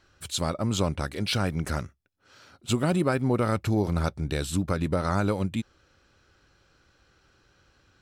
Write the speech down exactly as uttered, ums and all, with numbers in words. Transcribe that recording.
Wahl am Sonntag entscheiden kann. Sogar die beiden Moderatoren hatten, der Superliberale und die